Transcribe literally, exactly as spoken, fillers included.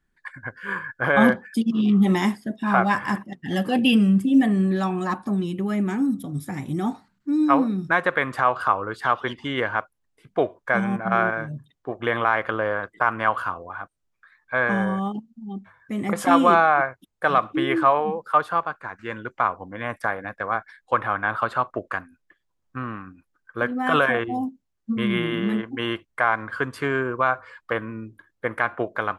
เออ๋ออจริงใช่ไหมสภาครับ วะอากาศแล้วก็ดินที่มันรองรับตรงนี้ด้วยมั้งสงสัยเนาะอืเขามน่าจะเป็นชาวเขาหรือชาวพื้นที่อะครับที่ปลูกกัอ๋นเอ่ออปลูกเรียงรายกันเลยตามแนวเขาอะครับเอออ๋อเป็นอาชีพไม่ทราบว่ากะหล่ำอืปีเขามเขาชอบอากาศเย็นหรือเปล่าผมไม่แน่ใจนะแต่ว่าคนแถวนั้นเขาชอบปลูกกันอืมแล้วที่ว่าก็เลยเขาก็อืมีมมัน มีการขึ้นชื่อว่าเป็นเป็นการปลูกกะหล่ำ